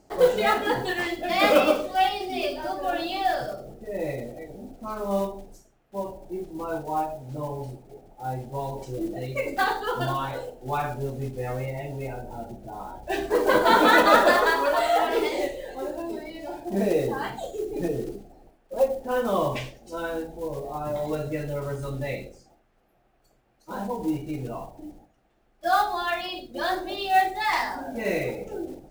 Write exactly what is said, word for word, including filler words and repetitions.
That is lazy. Good for you. Okay. Carlo, well, if my wife knows I go to a date, my wife will be very angry and I will die. Good. Good. Like kind of, I, well, I always get nervous on dates. I hope we keep it off. Don't worry, just be yourself. Okay.